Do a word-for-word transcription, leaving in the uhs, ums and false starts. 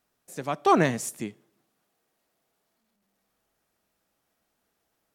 Siete fatto onesti.